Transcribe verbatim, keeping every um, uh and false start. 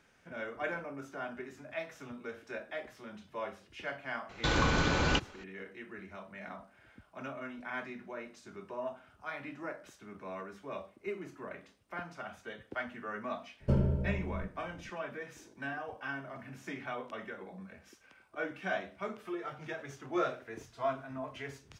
You know, I don't understand, but it's an excellent lifter, excellent advice. Check out his video, it really helped me out. I not only added weight to the bar, I added reps to the bar as well. It was great, fantastic, thank you very much. Anyway, I'm going to try this now and I'm going to see how I go on this. Okay, hopefully I can get this to work this time and not just